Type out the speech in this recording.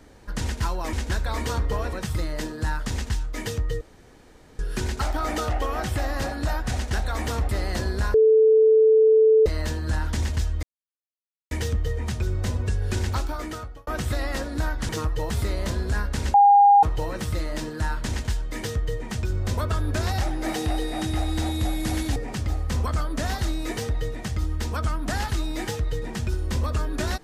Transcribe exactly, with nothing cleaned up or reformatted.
I want knock out my porcella. Up on my porcella, knock out my porcella. Up on my porcella, my porcella, my porcella. Wabambeli, wabambeli, wabambeli, wabambeli.